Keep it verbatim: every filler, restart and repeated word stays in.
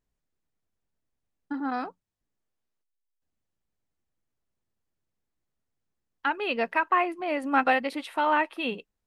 Aham. Amiga, capaz mesmo. Agora deixa eu te falar aqui.